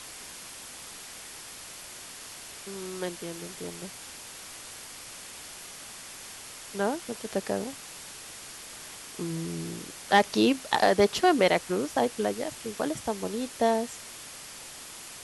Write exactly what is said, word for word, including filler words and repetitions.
Mm, entiendo, entiendo. ¿No? ¿No te ha tocado? Mm, aquí, ah, de hecho, en Veracruz hay playas que igual están bonitas.